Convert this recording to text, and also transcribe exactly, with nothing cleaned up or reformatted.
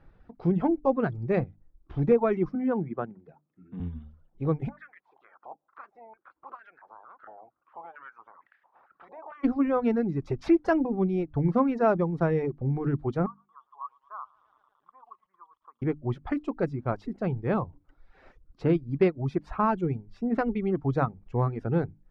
군 형법은 아닌데 부대관리 훈령 위반입니다. 음. 이건 행정규칙이에요. 법까지는 법보다 좀 낮아요. 그래요? 소개 좀 해주세요. 부대관리 훈령에는 이제 제칠 장 부분이 동성애자 병사의 복무를 보장하는 이백오십팔 조까지가 칠 장인데요. 제이백오십사 조인 신상비밀 보장 조항에서는